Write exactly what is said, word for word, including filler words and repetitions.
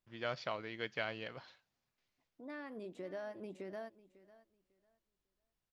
比较小的一个家业吧。那你觉得？你觉得？你觉得？